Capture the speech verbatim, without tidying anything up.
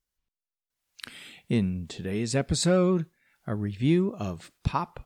In today's episode, a review of Pop